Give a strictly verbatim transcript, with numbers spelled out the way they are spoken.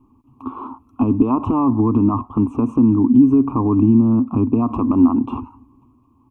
Alberta wurde nach Prinzessin Luise Caroline Alberta benannt.